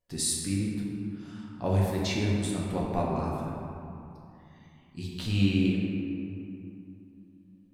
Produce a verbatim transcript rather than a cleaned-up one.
do Espírito ao refletirmos na Tua Palavra, e que